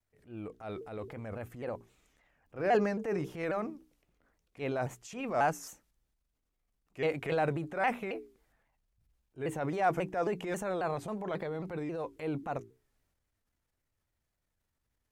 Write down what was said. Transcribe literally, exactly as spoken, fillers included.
a, a lo que me refiero. Realmente dijeron que las Chivas, que, que el arbitraje les había afectado y que esa era la razón por la que habían perdido el partido.